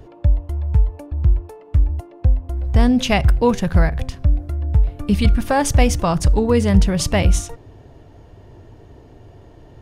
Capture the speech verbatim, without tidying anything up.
Then check autocorrect. If you'd prefer spacebar to always enter a space,